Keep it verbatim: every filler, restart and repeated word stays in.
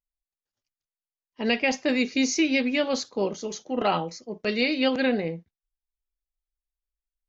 En aquest edifici hi havia les corts, els corrals, el paller i el graner.